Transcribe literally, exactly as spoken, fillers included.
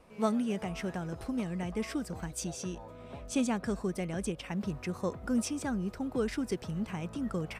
王丽也感受到了扑面而来的数字化气息。线下客户在了解产品之后，更倾向于通过数字平台订购产